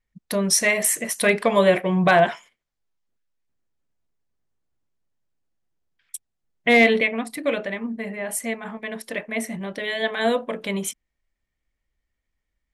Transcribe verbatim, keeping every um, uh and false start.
Entonces estoy como derrumbada. El diagnóstico lo tenemos desde hace más o menos tres meses. No te había llamado porque ni